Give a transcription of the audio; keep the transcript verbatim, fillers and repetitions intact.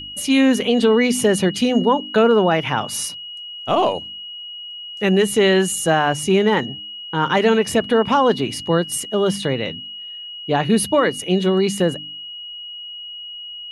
Use Angel Reese says her team won't go to the White House. Oh. And this is uh, C N N. Uh, I don't accept her apology. Sports Illustrated. Yahoo Sports. Angel Reese says